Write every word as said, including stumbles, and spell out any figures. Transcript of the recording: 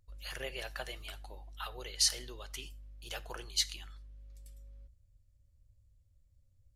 Errege Akademiako agure zaildu bati irakurri nizkion.